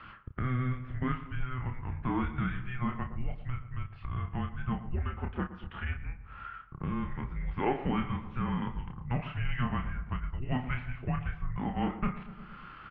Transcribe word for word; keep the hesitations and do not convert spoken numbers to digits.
äh, zum Beispiel, und, und da in der Idee sei mal groß mit, mit äh, Leuten, die da ohne in Kontakt zu treten, äh, was in den U S A auch wollen, das ist ja also noch schwieriger, weil die, weil die so oberflächlich freundlich sind, aber